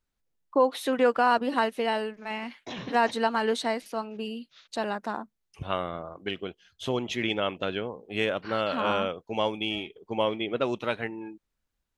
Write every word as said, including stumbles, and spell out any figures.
Coke studio का अभी हाल फिलहाल में राजुला मालू शायद सॉन्ग भी चला था। हाँ बिल्कुल। सोनचिड़ी नाम था जो, ये अपना हाँ। अ, कुमाऊनी कुमाऊनी मतलब उत्तराखंड